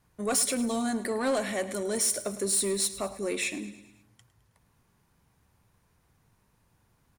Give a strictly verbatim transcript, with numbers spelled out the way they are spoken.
Western lowland gorilla had the list of the zoo's population.